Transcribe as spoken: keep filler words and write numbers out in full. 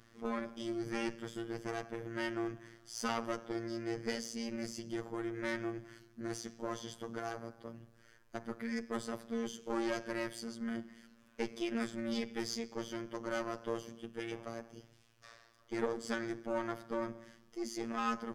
οι Ιουδαίοι προς των τεθεραπευμένων, Σάββατον είναι δε είναι συγκεχωρημένον να σηκώσεις τον κράβατον. Απεκρίθη προς αυτούς ο ιατρεύσας με, εκείνος μη είπε σήκωσον τον κράβατό σου και περιπάτη. Ρώτησαν λοιπόν αυτόν τι είναι ο άνθρωπος